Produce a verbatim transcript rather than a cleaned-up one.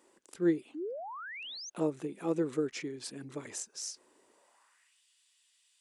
three of the other virtues and vices.